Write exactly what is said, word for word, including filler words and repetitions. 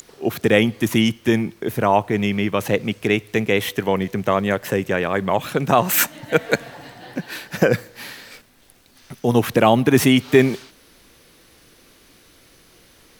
auf der einen Seite frage ich mich, was hat mich geritten gestern, als ich dem Daniel gesagt habe, ja, ja, ich mache das. Und auf der anderen Seite